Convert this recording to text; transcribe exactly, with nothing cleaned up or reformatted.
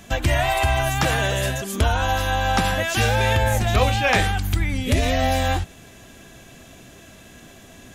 I guess that's my church. No shame. Yeah.